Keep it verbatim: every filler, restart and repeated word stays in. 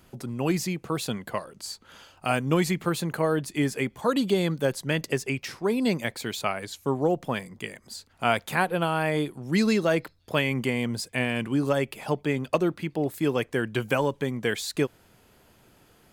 The Noisy Person Cards. Uh, Noisy Person Cards is a party game that's meant as a training exercise for role-playing games. Uh, Kat and I really like playing games, and we like helping other people feel like they're developing their skill.